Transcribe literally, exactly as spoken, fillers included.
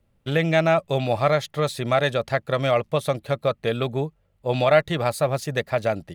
ତେଲେଙ୍ଗାନା ଓ ମହାରାଷ୍ଟ୍ର ସୀମାରେ ଯଥାକ୍ରମେ ଅଳ୍ପ ସଂଖ୍ୟକ ତେଲୁଗୁ ଓ ମରାଠୀ ଭାଷାଭାଷୀ ଦେଖାଯାନ୍ତି ।